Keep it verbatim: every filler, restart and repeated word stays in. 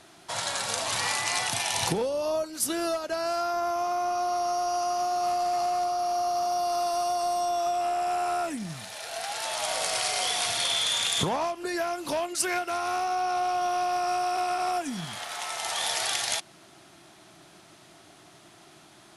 คนเสื้อแดงพร้อมหรือยังคนเสื้อแดง